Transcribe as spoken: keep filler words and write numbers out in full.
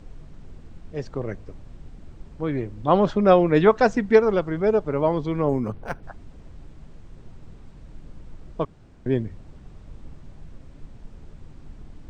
Es correcto. Muy bien, vamos uno a uno. Yo casi pierdo la primera, pero vamos uno a uno. Ok, viene.